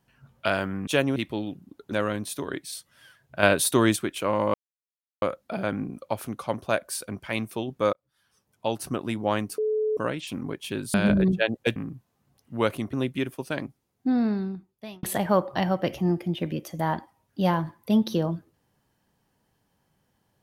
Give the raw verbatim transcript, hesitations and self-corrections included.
um, genuine people in their own stories, uh, stories which are um, often complex and painful, but ultimately wind to liberation, which is uh, mm. a genuine, working, beautiful thing. Hmm. Thanks. I hope I hope it can contribute to that. Yeah. Thank you.